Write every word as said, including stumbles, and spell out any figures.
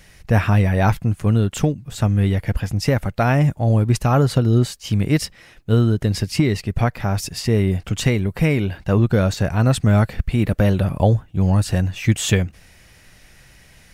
Der har jeg i aften fundet to, som jeg kan præsentere for dig, og vi startede således time et med den satiriske podcast-serie Total Lokal, der udgøres af Anders Mørk, Peter Balder og Jonathan Schütze.